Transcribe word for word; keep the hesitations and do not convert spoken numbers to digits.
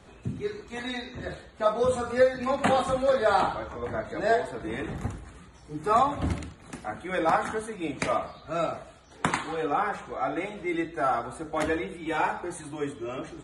Que, que, ele, que a bolsa dele não possa molhar. Vai colocar aqui, né, a bolsa dele. Então, aqui o elástico é o seguinte, ó. Ah. O elástico, além dele estar, tá, você pode aliviar com esses dois ganchos.